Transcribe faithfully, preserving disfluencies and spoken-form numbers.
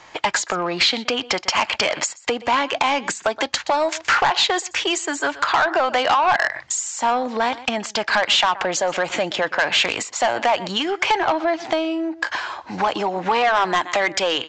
Expiration date detectives. They bag eggs like the twelve precious pieces of cargo they are. So let Instacart shoppers overthink your groceries so that you can overthink what you'll wear on that third date.